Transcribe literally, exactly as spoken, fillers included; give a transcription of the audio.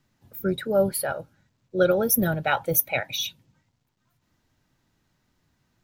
Frutuoso. Little is known about this parish.